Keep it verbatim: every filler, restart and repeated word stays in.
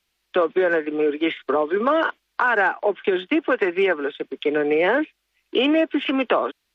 το οποίο να δημιουργήσει πρόβλημα. Άρα οποιοσδήποτε διάβλος επικοινωνίας είναι επιθυμητός.